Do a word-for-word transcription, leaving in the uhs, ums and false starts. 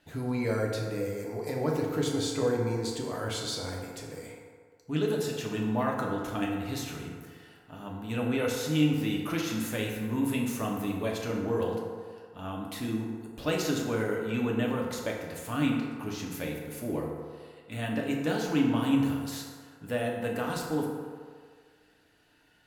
who we are today and, and what the Christmas story means to our society today. We live in such a remarkable time in history. Um, you know, we are seeing the Christian faith moving from the Western world um, to places where you would never have expected to find Christian faith before. And it does remind us that the gospel of